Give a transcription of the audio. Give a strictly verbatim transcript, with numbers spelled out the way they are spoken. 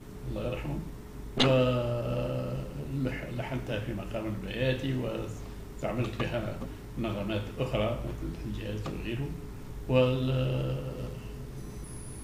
الله يرحمه، ولحنتها في مقام البياتي واستعملت بها نغمات أخرى مثل الحجاز وغيره.